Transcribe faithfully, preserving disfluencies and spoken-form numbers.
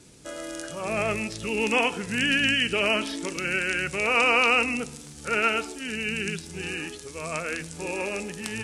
Kannst du noch widerstreben? Es ist nicht weit von hier.